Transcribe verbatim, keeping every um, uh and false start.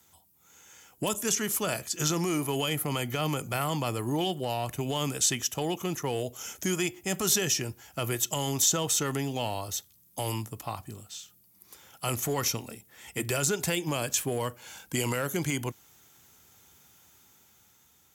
What this reflects is a move away from a government bound by the rule of law to one that seeks total control through the imposition of its own self-serving laws on the populace. Unfortunately, it doesn't take much for the American people